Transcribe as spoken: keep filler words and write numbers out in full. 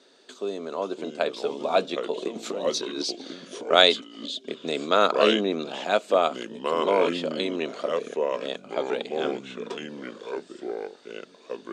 and all different types of logical inferences, right?